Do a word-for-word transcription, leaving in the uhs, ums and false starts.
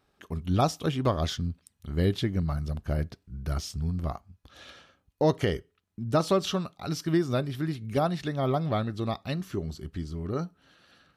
Und lasst euch überraschen, welche Gemeinsamkeit das nun war. Okay, das soll es schon alles gewesen sein. Ich will dich gar nicht länger langweilen mit so einer Einführungsepisode.